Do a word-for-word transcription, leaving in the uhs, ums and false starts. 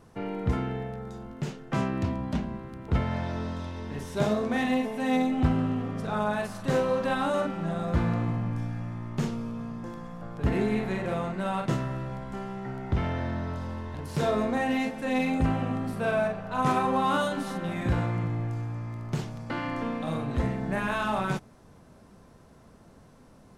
There's so many things I still don't know. Believe it or not. And so many things that I once knew. Only now I